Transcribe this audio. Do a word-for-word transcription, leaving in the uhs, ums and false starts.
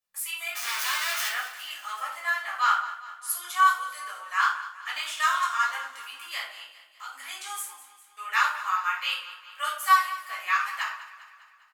ઉસી ને પોતાના તરફથી અવધના નવાબ સુજા ઉદ દૌલા અને શાહ આલમ દ્વિતીયને અંગ્રેજો સાથે જોડાવવા માટે પ્રોત્સાહિત કર્યા હતા.